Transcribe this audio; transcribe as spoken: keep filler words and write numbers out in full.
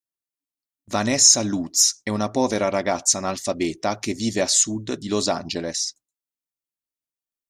Vanessa Lutz è una povera ragazza analfabeta che vive a sud di Los Angeles.